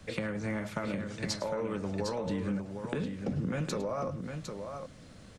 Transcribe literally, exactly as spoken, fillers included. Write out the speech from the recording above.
everything I found, it's all over the world even. It meant a lot, it meant a lot.